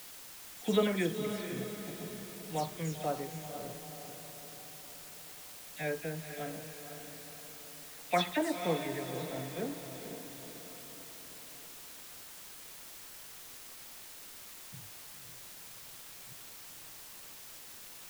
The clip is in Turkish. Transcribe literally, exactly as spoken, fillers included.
kullanabiliyorsunuz. Vasfı müsaade edin. Evet evet aynen. Başka ne soru geliyor bu sence?